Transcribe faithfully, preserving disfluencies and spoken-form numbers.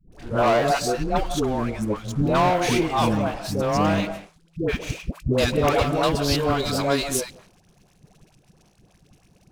Right, that's no scoring as much. No shit, alright? Yeah, no scoring is amazing.